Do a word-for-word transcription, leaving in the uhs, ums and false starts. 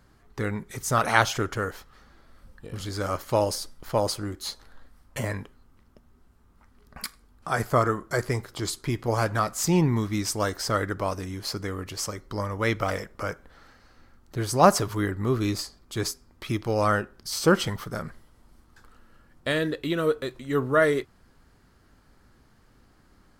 They're, it's not AstroTurf, yeah. which is uh, false false roots. And I thought, it, I think just people had not seen movies like Sorry to Bother You, so they were just like blown away by it. But there's lots of weird movies, just people aren't searching for them. And, you know, you're right.